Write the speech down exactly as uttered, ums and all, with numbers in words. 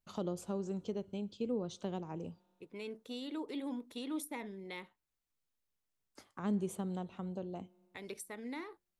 خلاص هوزن كده اتنين كيلو واشتغل عليهم. اتنين كيلو إلهم كيلو سمنة. عندي سمنة الحمد لله. عندك سمنة؟